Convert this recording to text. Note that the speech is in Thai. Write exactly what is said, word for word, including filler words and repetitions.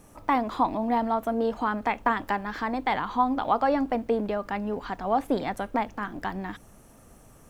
แต่งของโรงแรมเราจะมีความแตกต่างกันนะคะในแต่ละห้องแต่ว่าก็ยังเป็นธีมเดียวกันอยู่ค่ะแต่ว่าสีอาจจะแตกต่างกันนะ